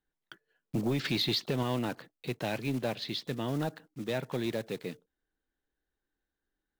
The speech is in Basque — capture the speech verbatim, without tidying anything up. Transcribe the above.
Wifi sistema onak eta argindar sistema onak beharko lirateke.